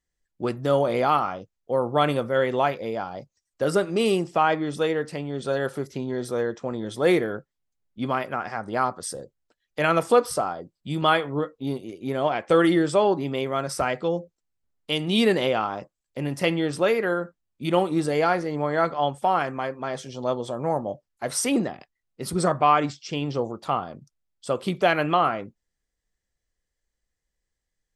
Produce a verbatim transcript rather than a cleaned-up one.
with no A I or running a very light A I. Doesn't mean five years later, ten years later, fifteen years later, twenty years later, you might not have the opposite. And on the flip side, you might, you, you know, at thirty years old, you may run a cycle and need an A I. And then ten years later, you don't use A Is anymore. You're like, oh, I'm fine. My, my estrogen levels are normal. I've seen that. It's because our bodies change over time. So keep that in mind.